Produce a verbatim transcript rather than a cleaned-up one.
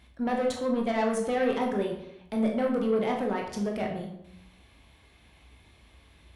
Mother told me that I was very ugly and that nobody would ever like to look at me.